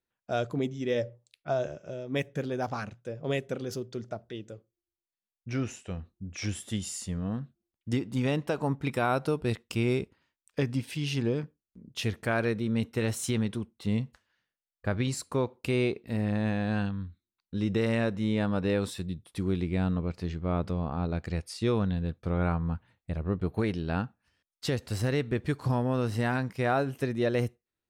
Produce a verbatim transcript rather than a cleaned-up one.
uh, come dire, uh, uh, metterle da parte o metterle sotto il tappeto. Giusto, giustissimo. D- diventa complicato perché è difficile cercare di mettere assieme tutti. Capisco che eh, l'idea di Amadeus e di tutti quelli che hanno partecipato alla creazione del programma era proprio quella. Certo, sarebbe più comodo se anche altri dialetti